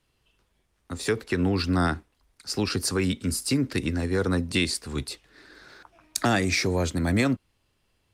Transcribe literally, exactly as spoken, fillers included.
все-таки нужно слушать свои инстинкты и, наверное, действовать. А, еще важный момент.